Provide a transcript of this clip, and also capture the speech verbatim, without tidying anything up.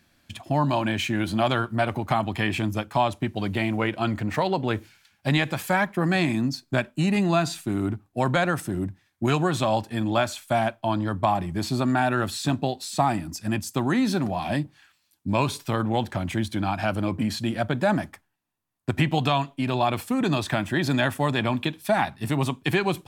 hormone issues and other medical complications that cause people to gain weight uncontrollably. And yet the fact remains that eating less food or better food will result in less fat on your body. This is a matter of simple science, and it's the reason why most third world countries do not have an obesity epidemic. The people don't eat a lot of food in those countries, and therefore they don't get fat. If it was, if it was